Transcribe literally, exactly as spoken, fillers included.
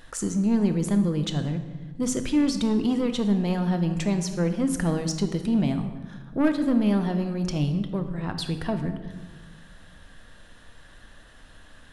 sexes nearly resemble each other, this appears due either to the male having transferred his colors to the female, or to the male having retained, or perhaps recovered,